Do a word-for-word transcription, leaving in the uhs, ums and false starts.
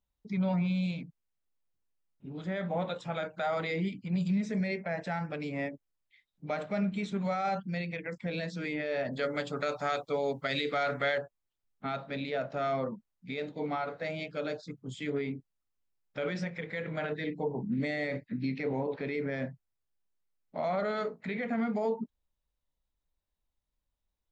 तीनों ही मुझे बहुत अच्छा लगता है, और यही इन्हीं इन्हीं से मेरी पहचान बनी है। बचपन की शुरुआत मेरी क्रिकेट खेलने से हुई है। जब मैं छोटा था तो पहली बार बैट हाथ में लिया था, और गेंद को मारते ही एक अलग सी खुशी हुई। तभी से क्रिकेट मेरे दिल को में दिल के बहुत करीब है। और क्रिकेट हमें बहुत